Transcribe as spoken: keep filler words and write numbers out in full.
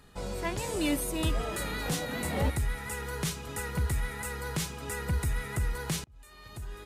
Sayang Music.